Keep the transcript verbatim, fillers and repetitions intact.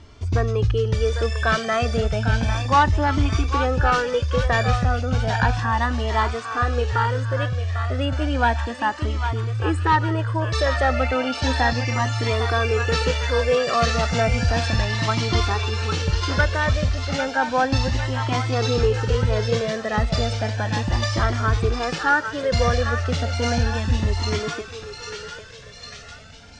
बनने के लिए शुभकामनाएं दे रहे हैं। गौरतलब है कि प्रियंका और निक की शादी साल दो हज़ार अठारह में राजस्थान में पारंपरिक रीति रिवाज के साथ हुई थी। इस शादी ने खूब चर्चा बटोरी थी। शादी के बाद प्रियंका अमेरिका शिफ्ट हो गई और वे अपना अधिकतर समय वहीं बिताती है। बता दें कि प्रियंका बॉलीवुड की एक ऐसी अभिनेत्री है जिन्हें अंतर्राष्ट्रीय स्तर पर भी पहचान हासिल है। साथ ही वे बॉलीवुड की सबसे महंगी अभिनेत्रियों में से